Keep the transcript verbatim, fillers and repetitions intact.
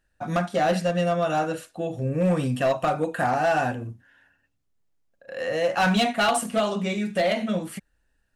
A maquiagem da minha namorada ficou ruim, que ela pagou caro. É, a minha calça que eu aluguei e o terno